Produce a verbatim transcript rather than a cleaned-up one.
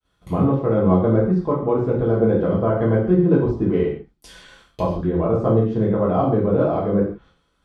මනෝජ් ප්‍රනාන්දු අගමැති ස්කොට් මොරිසන්ට ලැබෙන ජනතා කැමැත්ත ඉහළ ගොස් තිබේ. පසුගිය වර සමීක්ෂණයට වඩා මෙවර අගමැති